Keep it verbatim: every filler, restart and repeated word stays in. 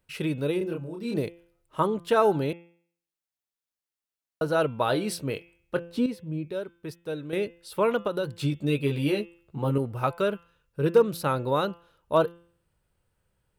श्री नरेन्द्र मोदी ने हंग्चाओ में दो हजार बाईस में पच्चीस मीटर पिस्टल में स्वर्ण पदक जीतने के लिए मनु भाकर, रिदम सांगवान और